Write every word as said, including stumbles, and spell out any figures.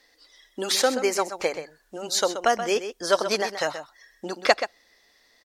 Nous sommes des antennes, nous ne sommes pas des ordinateurs. Nous captons